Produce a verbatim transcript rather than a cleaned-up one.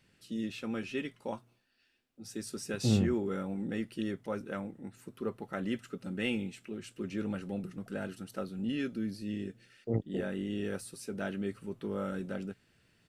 que chama Jericó. Não sei se você assistiu, hum. é um meio que é um futuro apocalíptico também, explodiram umas bombas nucleares nos Estados Unidos e, uhum. e aí a sociedade meio que voltou à idade da...